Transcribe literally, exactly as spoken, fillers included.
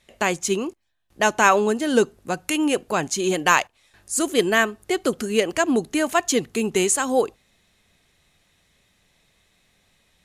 tài chính, đào tạo nguồn nhân lực và kinh nghiệm quản trị hiện đại, giúp Việt Nam tiếp tục thực hiện các mục tiêu phát triển kinh tế xã hội,